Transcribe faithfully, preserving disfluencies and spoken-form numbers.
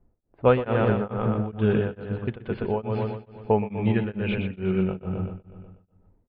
Zwei Jahre wurde er Vertreter des Ordens vom Niederländischen Bürgerlander.